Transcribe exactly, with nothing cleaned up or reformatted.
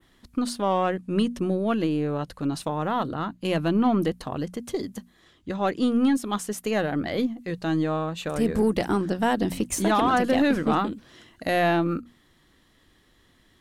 Något svar. Mitt mål är ju att kunna svara alla, även om det tar lite tid. Jag har ingen som assisterar mig, utan jag kör det ju... Det borde andevärlden fixa, ja, kan man tycka. Ja, eller hur va? um,